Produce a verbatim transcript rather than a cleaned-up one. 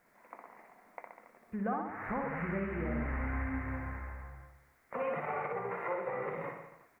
Blog Talk Radio.